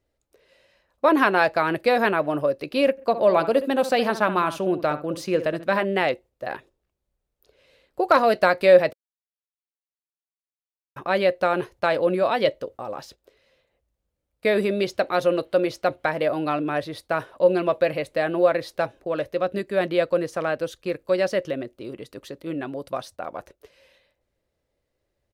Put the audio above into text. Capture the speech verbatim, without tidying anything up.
Vanhaan aikaan köyhän avun hoiti kirkko. Ollaanko nyt menossa ihan samaan suuntaan, kun siltä nyt vähän näyttää? Kuka hoitaa köyhät? Ajetaan tai on jo ajettu alas. Köyhimmistä, asunnottomista, päihdeongelmaisista, ongelmaperheistä ja nuorista huolehtivat nykyään Diakonissalaitos, kirkko ja settlementtiyhdistykset ynnä muut vastaavat.